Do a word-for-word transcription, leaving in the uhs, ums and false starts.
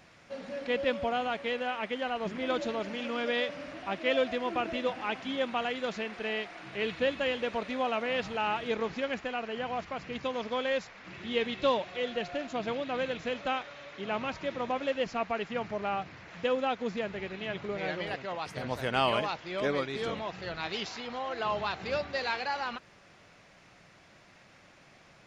Qué temporada queda, aquella la dos mil ocho dos mil nueve, aquel último partido aquí en Balaídos entre el Celta y el Deportivo Alavés, la irrupción estelar de Iago Aspas, que hizo dos goles y evitó el descenso a segunda vez del Celta y la más que probable desaparición por la deuda acuciante que tenía el club. Mira, en el mira qué ovación. Emocionado, ¿eh? Ovación, qué bonito. Emocionadísimo, la ovación de la grada.